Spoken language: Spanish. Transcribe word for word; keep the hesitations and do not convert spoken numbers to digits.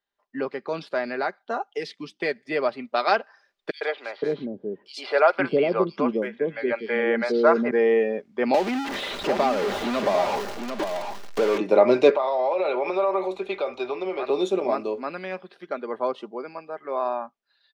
Lo que consta en el acta es que usted lleva sin pagar tres meses. Tres meses. Y se lo ha advertido, se lo ha advertido dos veces dos mediante veces, mensaje de, de móvil que pague. Y no paga. Y no paga. Pero literalmente he pagado ahora. Le voy a mandar ahora el justificante. ¿Dónde me meto? ¿Dónde se lo mando? Mándame el justificante, por favor. Si pueden mandarlo a...